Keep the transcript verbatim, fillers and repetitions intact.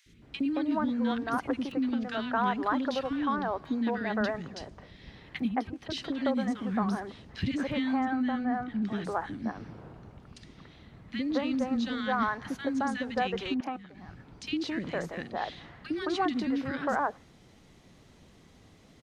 Anyone who will not receive the kingdom of God like a little child will never enter it. And he took the children in his arms, put his hands on them, and blessed them. Then James and John, the sons of Zebedee, came to him. Teacher, they said, we want you to do for us